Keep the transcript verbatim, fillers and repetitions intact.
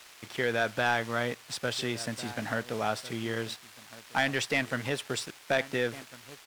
secure that bag, right? Especially since he's been hurt the last two years. I understand from his perspective,